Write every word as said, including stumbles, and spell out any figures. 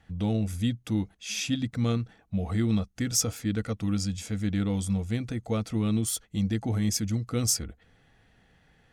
Dom Vito Schlickmann morreu na terça-feira, quatorze de fevereiro, aos noventa e quatro anos, em decorrência de um câncer.